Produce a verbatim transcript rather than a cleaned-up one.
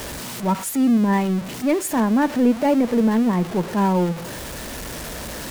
วัคซีนใหม่ยังสามารถผลิตได้ในปริมาณหลายกว่าเก่า